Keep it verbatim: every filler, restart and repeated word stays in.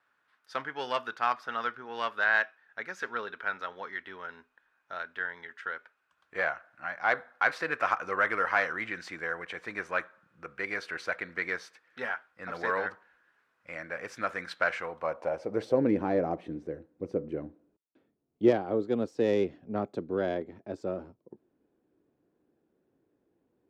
Some people love the Thompson, other people love that. I guess it really depends on what you're doing uh, during your trip. Yeah, I, I've, I've stayed at the the regular Hyatt Regency there, which I think is like the biggest or second biggest yeah, in I've the world. There. And uh, it's nothing special, but uh, so there's so many Hyatt options there. What's up, Joe? Yeah, I was going to say, not to brag, as a